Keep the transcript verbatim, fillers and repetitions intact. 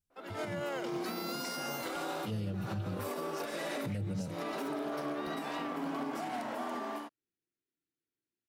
Ya yang benar-benar